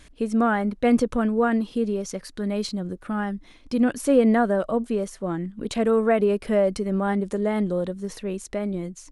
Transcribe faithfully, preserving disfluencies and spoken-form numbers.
His mind, bent upon one hideous explanation of the crime, did not see another obvious one, which had already occurred to the mind of the landlord of the Three Spaniards.